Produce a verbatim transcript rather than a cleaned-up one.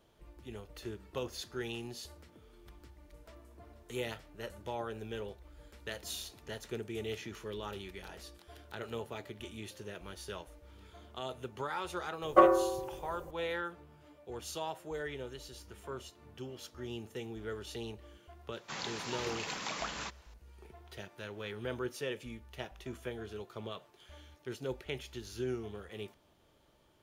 you know, to both screens. Yeah, that bar in the middle, that's that's going to be an issue for a lot of you guys. I don't know if I could get used to that myself. Uh, the browser, I don't know if it's hardware or software. You know, this is the first dual screen thing we've ever seen, but there's no, tap that away. Remember, it said if you tap two fingers it'll come up. There's no pinch to zoom or anything.